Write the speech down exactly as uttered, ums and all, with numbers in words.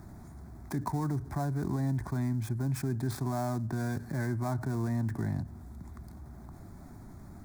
The Court of Private Land Claims eventually disallowed the Arivaca land grant.